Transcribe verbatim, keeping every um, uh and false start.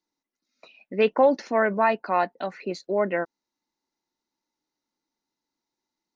They called for a boycott of his order.